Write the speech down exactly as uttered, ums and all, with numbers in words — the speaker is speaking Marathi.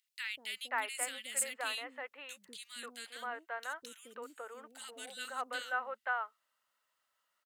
टायटॅनिककडे जाण्यासाठी डुबकी मारताना तो तरुण खूप घाबरला होता.